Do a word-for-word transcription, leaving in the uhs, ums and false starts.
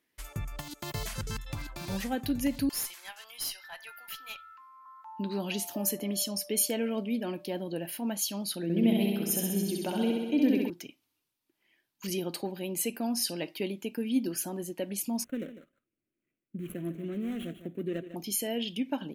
Bonjour à toutes et tous et bienvenue sur Radio Confiné. Nous enregistrons cette émission spéciale aujourd'hui dans le cadre de la formation sur le numérique au service du parler et de l'écouter. Vous y retrouverez une séquence sur l'actualité Covid au sein des établissements scolaires. Différents témoignages à propos de l'apprentissage du parler.